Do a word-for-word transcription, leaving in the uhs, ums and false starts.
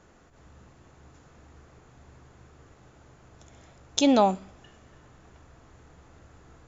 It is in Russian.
кино